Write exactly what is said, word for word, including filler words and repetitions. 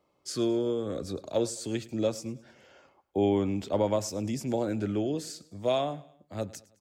zu, also auszurichten lassen. Und aber was an diesem Wochenende los war, hat